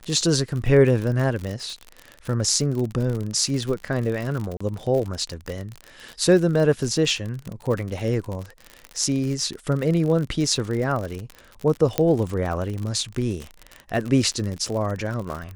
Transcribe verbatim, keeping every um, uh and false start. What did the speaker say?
just as a comparative anatomist, from a single bone, sees what kind of animal the whole must have been, so the metaphysician, according to Hegel, sees, from any one piece of reality, what the whole of reality must be, at least in its large outline.